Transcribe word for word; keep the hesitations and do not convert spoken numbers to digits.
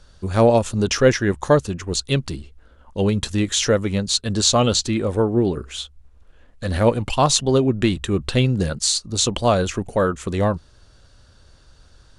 how often the treasury of Carthage was empty, owing to the extravagance and dishonesty of her rulers, and how impossible it would be to obtain thence the supplies required for the army.